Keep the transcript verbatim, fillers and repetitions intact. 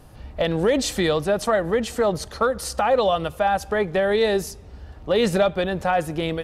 And Ridgefield's, that's right, Ridgefield's Kurt Steidl on the fast break. There he is. Lays it up in and ties the game.